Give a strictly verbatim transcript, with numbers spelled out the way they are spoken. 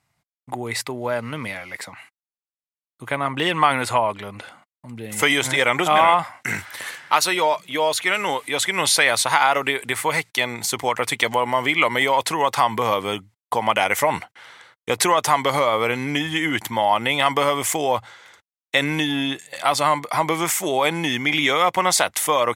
gå i stå ännu mer liksom. Då kan han bli en Magnus Haglund. Om det är... För just Erandus ja. menar du? Alltså jag, jag, skulle nog, jag skulle nog säga så här, och det, det får Häcken-supportrar tycka vad man vill om, men jag tror att han behöver komma därifrån. Jag tror att han behöver en ny utmaning. Han behöver få en ny, alltså han, han behöver få en ny miljö på något sätt för att